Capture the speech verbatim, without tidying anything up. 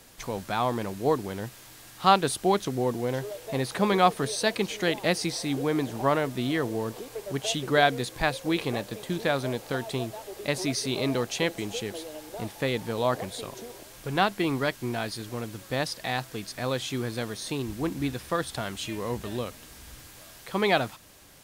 twelve Bowerman Award winner, Honda Sports Award winner, and is coming off her second straight S E C Women's Runner of the Year award, which she grabbed this past weekend at the two thousand thirteen S E C Indoor Championships in Fayetteville, Arkansas. But not being recognized as one of the best athletes L S U has ever seen wouldn't be the first time she were overlooked. Coming out of